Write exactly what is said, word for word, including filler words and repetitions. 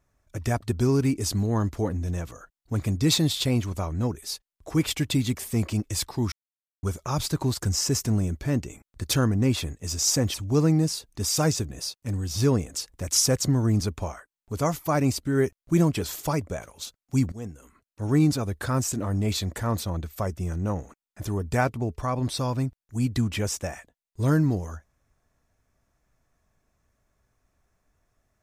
Adaptability is more important than ever. When conditions change without notice, quick strategic thinking is crucial. With obstacles consistently impending, determination is essential. Willingness, decisiveness, and resilience that sets Marines apart. With our fighting spirit, we don't just fight battles, we win them. Marines are the constant our nation counts on to fight the unknown. And through adaptable problem solving, we do just that. Learn more